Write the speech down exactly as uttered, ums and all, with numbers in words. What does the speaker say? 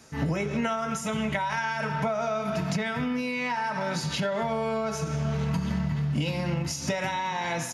Waiting on some God above to tell me I was chosen. Instead I